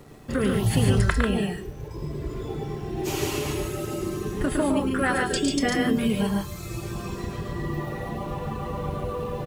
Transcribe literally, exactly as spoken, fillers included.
Field clear. Performing gravity turn maneuver.